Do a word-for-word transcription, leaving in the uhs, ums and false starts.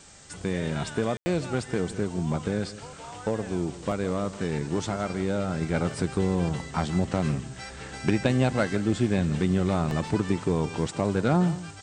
Este aste batez, beste ostegun batez, ordu pare bat e, gozagarria igaratzeko asmotan. Britainiarrak heldu ziren Beinola Lapurdiko kostaldera,